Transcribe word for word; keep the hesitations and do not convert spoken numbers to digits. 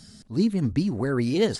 Leave him be where he is.